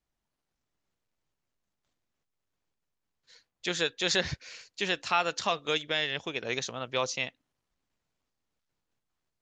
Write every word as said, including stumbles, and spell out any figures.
就是就是就是他的唱歌，一般人会给他一个什么样的标签？